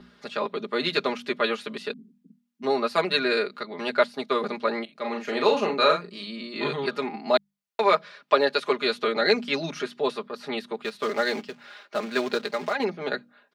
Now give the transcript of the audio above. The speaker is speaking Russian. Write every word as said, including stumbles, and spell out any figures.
сначала предупредить о том, что ты пойдешь собеседовать. Ну, на самом деле, как бы, мне кажется, никто в этом плане никому ничего не должен, да, и угу. это моя право понять, а сколько я стою на рынке, и лучший способ оценить, сколько я стою на рынке, там, для вот этой компании, например,